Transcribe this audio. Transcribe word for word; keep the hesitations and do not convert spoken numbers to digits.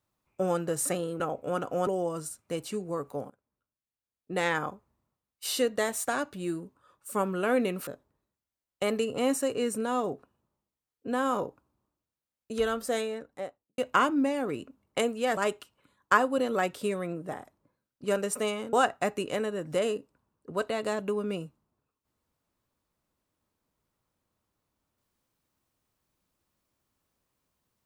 on the same, no, on, on laws that you work on. Now, should that stop you from learning from it? And the answer is no. No. You know what I'm saying? I'm married. And yeah, like, I wouldn't like hearing that. You understand? But at the end of the day, what that got to do with me?